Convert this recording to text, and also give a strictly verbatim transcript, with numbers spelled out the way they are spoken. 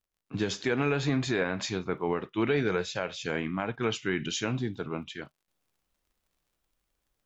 Gestiona les incidències de cobertura i de la xarxa i marca les prioritzacions d'intervenció.